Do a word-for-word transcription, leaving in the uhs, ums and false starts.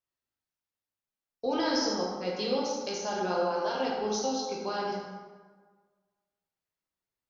Uno de sus objetivos es salvaguardar recursos que puedan